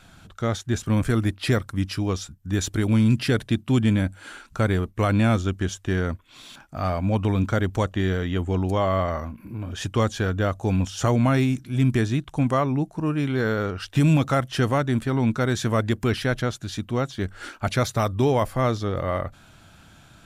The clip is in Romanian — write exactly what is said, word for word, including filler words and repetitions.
ca despre un fel de cerc vicios, despre o incertitudine care planează peste a, modul în care poate evolua situația de acum. S-au mai limpezit cumva lucrurile? Știm măcar ceva din felul în care se va depăși această situație, această a doua fază a